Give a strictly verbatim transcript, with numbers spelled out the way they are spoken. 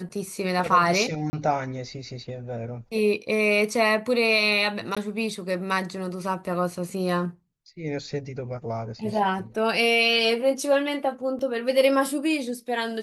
tantissime da Sono fare. tantissime montagne, sì, sì, sì, è vero. Sì, e c'è pure vabbè, Machu Picchu che immagino tu sappia cosa sia. Sì, ne ho sentito parlare, sì, sì, sì. Esatto, e principalmente appunto per vedere Machu Picchu sperando